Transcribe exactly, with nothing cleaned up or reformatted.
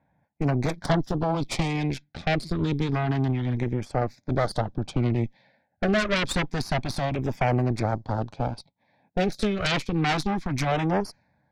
you know, get comfortable with change, constantly be learning, and you're going to give yourself the best opportunity. And that wraps up this episode of the Finding a Job podcast. Thanks to Ashton Meisner for joining us.